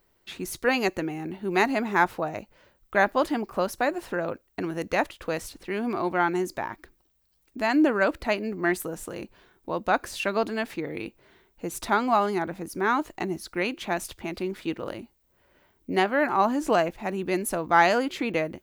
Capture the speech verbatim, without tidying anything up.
He sprang at the man, who met him halfway, grappled him close by the throat, and with a deft twist threw him over on his back. Then the rope tightened mercilessly, while Buck struggled in a fury, his tongue lolling out of his mouth and his great chest panting futilely. Never in all his life had he been so vilely treated,